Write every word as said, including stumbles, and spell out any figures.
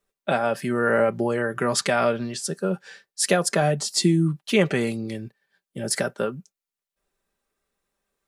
uh, if you were a boy or a Girl Scout, and it's like a Scout's Guide to Camping, and you know it's got the